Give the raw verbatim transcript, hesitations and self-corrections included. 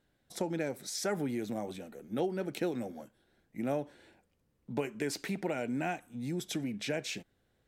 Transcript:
told me that for several years when I was younger. No, never killed no one, you know? But there's people that are not used to rejection.